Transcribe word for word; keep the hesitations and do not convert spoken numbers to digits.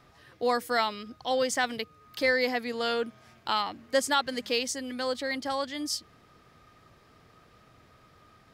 or from always having to carry a heavy load. Um, that's not been the case in military intelligence.